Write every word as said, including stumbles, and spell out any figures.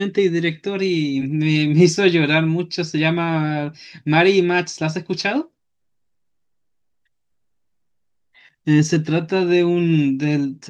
y director y me, me hizo llorar mucho. Se llama Mary y Max. ¿La has escuchado? Eh, se trata de un, del,